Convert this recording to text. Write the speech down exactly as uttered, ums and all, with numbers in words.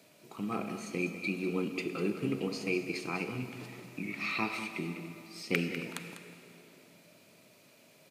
come out and say, do you want to open or save this item? You have to save it.